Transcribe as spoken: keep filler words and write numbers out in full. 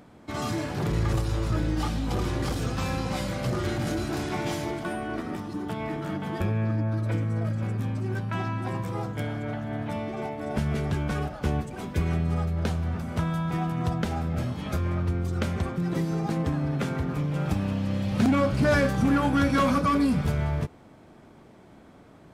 이렇게 굴욕을 하더니